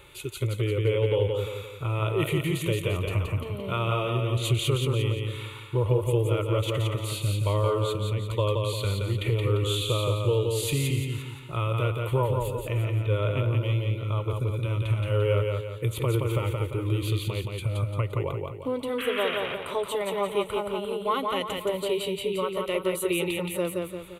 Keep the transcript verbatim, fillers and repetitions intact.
So it's going to be available uh, if you do stay downtown. Uh, you know, so certainly we're hopeful that restaurants and bars and nightclubs and retailers uh, will see uh, that growth and, uh, and remain uh, within the downtown area, in spite of the fact that their leases might, uh, might go up. Well, in terms of a, a culture and a healthy economy, you want that differentiation, you want that diversity in terms of